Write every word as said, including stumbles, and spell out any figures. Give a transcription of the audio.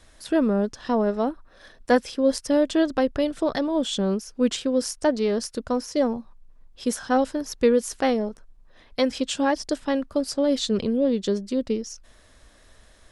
It was rumored, however, that he was tortured by painful emotions which he was studious to conceal. His health and spirits failed, and he tried to find consolation in religious duties.